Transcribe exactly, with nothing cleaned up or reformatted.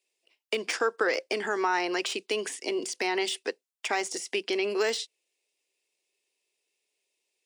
interpret in her mind. Like, she thinks in Spanish but tries to speak in English.